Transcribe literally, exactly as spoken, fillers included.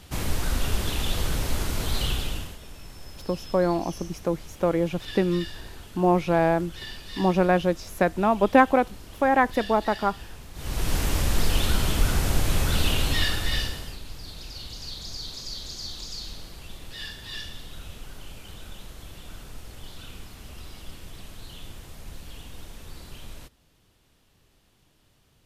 Tą swoją osobistą historię, że w tym może, może leżeć sedno, bo ty akurat, twoja reakcja była taka,